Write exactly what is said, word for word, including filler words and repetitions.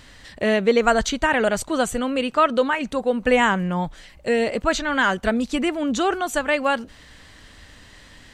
Eh, ve le vado a citare. Allora, scusa se non mi ricordo mai il tuo compleanno. Eh, e poi ce n'è un'altra. Mi chiedevo un giorno se avrei guardato...